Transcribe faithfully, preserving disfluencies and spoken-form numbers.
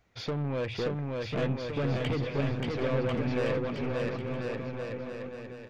Some worship, some worship, and when kids, when kids go on there,